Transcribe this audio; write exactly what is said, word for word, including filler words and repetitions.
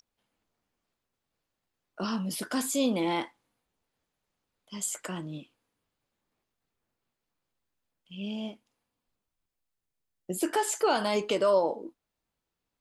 あー、難しいね。確かに。えー、難しくはないけど、